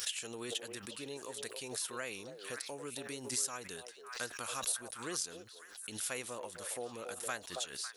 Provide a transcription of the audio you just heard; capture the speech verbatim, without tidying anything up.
question which at the beginning of the king's reign had already been decided, and perhaps with reason, in favor of the former advantages.